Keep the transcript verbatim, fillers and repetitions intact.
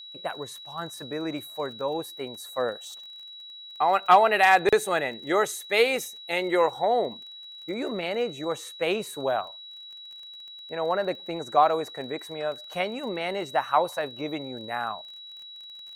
take that responsibility for those things first. I, want, I wanted to add this one in. Your space and your home. Do you manage your space well? You know, one of the things God always convicts me of, can you manage the house I've given you now?